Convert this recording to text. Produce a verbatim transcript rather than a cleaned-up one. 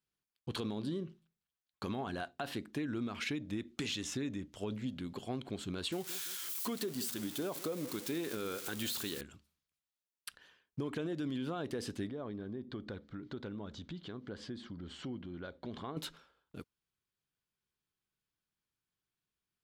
Autrement dit, comment elle a affecté le marché des P G C, des produits de grande consommation, côté distributeur comme côté euh, industriel. Donc l'année deux mille vingt était à cet égard une année total, totalement atypique, hein, placée sous le sceau de la contrainte.